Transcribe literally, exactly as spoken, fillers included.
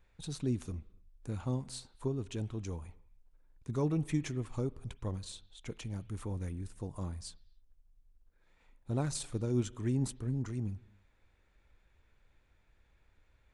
Let us leave them, their hearts full of gentle joy, the golden future of hope and promise stretching out before their youthful eyes. Alas for those green spring dreaming!